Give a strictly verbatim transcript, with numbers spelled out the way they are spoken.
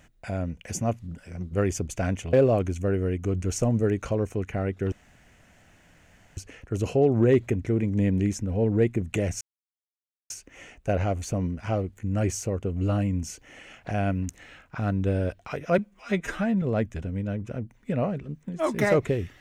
Um, it's not um, very substantial. Dialogue is very, very good. There's some very colourful characters. There's a whole rake, including Liam Neeson, a whole rake of guests that have some have nice sort of lines, um, and uh, I I, I kind of liked it. I mean, I, I you know, it's okay. It's okay.